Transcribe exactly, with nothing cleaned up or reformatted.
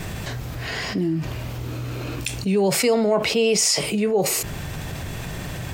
Yeah. You will feel more peace. You will f-